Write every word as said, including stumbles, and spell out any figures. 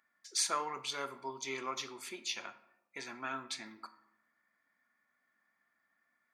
The sole observable geological feature is a mountain